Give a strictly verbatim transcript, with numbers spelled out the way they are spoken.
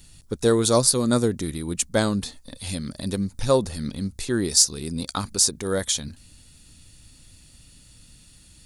But there was also another duty which bound him and impelled him imperiously in the opposite direction.